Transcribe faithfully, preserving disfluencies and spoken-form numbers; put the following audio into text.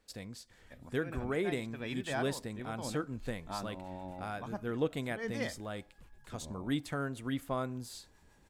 listings, they're grading each listing on certain things. Like uh, they're looking at things like customer returns, refunds,